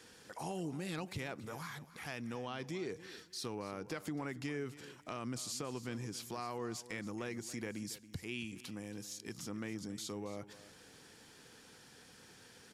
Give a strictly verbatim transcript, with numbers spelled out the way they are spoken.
Oh, man, okay, I, I had no idea. So uh, definitely want to give uh, Mister Sullivan his flowers and the legacy that he's paved, man. It's, it's amazing. So uh,